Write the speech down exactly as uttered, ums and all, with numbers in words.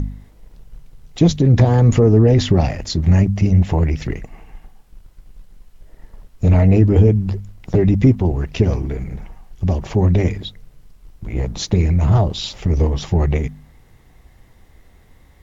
just in time for the race riots of nineteen forty-three. In our neighborhood, thirty people were killed in about four days. We had to stay in the house for those four days.